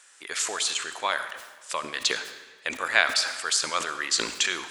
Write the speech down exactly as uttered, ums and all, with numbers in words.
if force is required, thought Mitya, and perhaps for some other reason too.